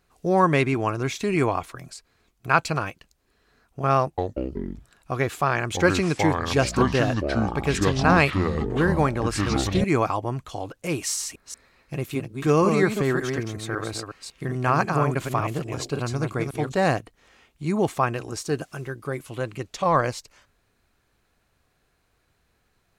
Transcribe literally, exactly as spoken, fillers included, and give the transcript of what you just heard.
Or maybe one of their studio offerings. Not tonight. Well, okay, fine. I'm stretching the truth just a bit, because tonight we're going to listen to a studio album called Ace. And if you go to your favorite streaming service, you're not going to find it listed under the Grateful Dead. You will find it listed under Grateful Dead guitarist